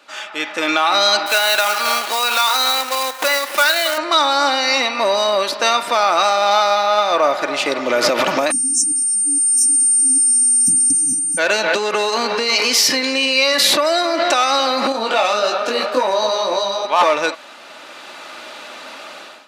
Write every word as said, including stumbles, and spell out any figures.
इतना करम गुलामों पे फरमाए मुस्तफ़ा। और आखिरी शेर मुलाज़ा फरमाए, कर दुरूद इसलिए सोता हूँ रात को पढ़